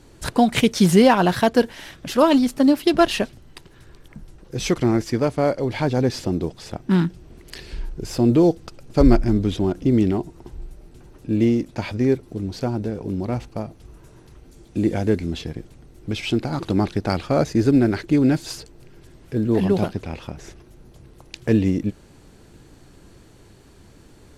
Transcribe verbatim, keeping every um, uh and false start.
كونكريتيزي على خاطر مشروع اللي يستناو فيه برشا. شكرا على الاستضافه. اول حاجه علاش الصندوق الساعه؟ الصندوق فما ان بوزوان ايمينون لتحضير والمساعده والمرافقه لاعداد المشاريع. باش باش نتعاقدوا مع القطاع الخاص يلزمنا نحكيو نفس اللغه نتاع القطاع الخاص اللي